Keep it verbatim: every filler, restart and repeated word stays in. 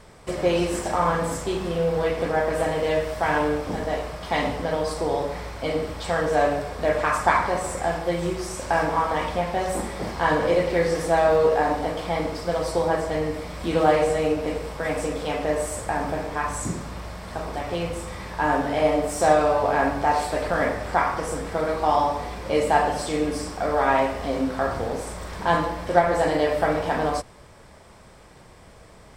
Based on speaking with the representative from the Kent Middle School in terms of their past practice of the use um, on that campus, um, it appears as though um, the Kent Middle School has been utilizing the Branson campus um, for the past couple decades. Um, and so um, that's the current practice and protocol, is that the students arrive in carpools. Um, the representative from the Kent Middle School